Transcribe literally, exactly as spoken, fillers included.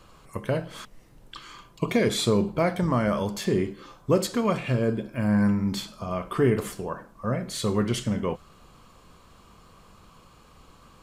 Okay. Okay, so back in Maya L T, let's go ahead and uh, create a floor. All right, so we're just going to go